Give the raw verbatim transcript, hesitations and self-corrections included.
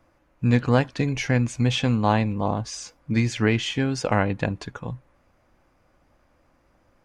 Neglecting transmission line loss, these ratios are identical.